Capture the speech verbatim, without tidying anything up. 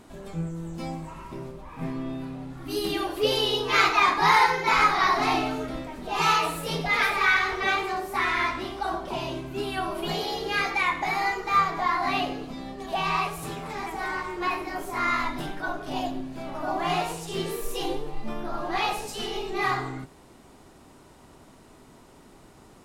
Viuvinha da banda valente, quer se casar, mas não sabe com quem. Viuvinha da banda valente, quer se casar, mas não sabe com quem. Com este sim, com este não.